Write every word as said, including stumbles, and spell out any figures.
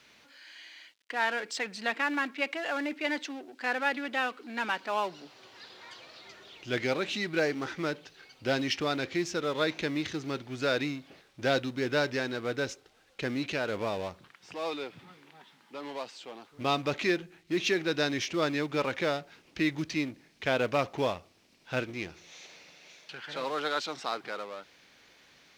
سەرجلەکانمان پێکرد ئەوەی پێ نەچوو کارەباریوەدا نەما تەواو بوو. لە گەڕەکی ئیبراهیم محەممەد دانیشتوانەکەی سەرەڕای کەمی خزمەتگوزاری داد و بێدادیانە بەدەست کەمی کارەباوە. مامبەکر یەکێک لە دانیشتوانی ئەو گەڕەکە پێی گوتین کارەبا کووە هەر نییە. ڕۆژێکا چەند ساعت کارەبا؟